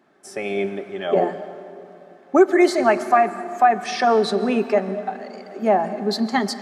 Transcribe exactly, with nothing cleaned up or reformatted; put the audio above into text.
Insane, you know. Yeah. We're producing like five five shows a week, and uh, yeah, it was intense.